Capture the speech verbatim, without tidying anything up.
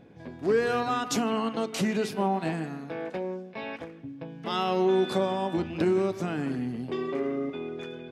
Well, I turned the key this morning. My old car wouldn't do a thing.